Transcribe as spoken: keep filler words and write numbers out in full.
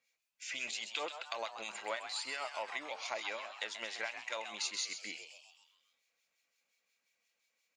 Fins i tot a la confluència, el riu Ohio és més gran que el Mississipí.